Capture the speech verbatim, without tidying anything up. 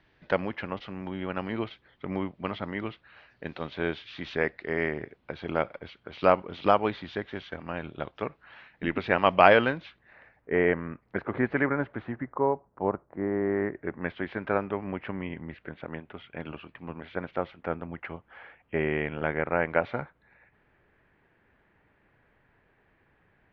está mucho, ¿no? Son muy buenos amigos, son muy buenos amigos. Entonces, Zizek, eh, es el, es, Slav- Slavoj Zizek se llama el, autor. El libro se llama Violence. Em, escogí este libro en específico porque eh, me estoy centrando mucho mi- mis pensamientos en los últimos meses han estado centrando mucho eh, en la guerra en Gaza.